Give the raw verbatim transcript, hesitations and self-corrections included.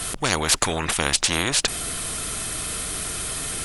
Where was corn first used?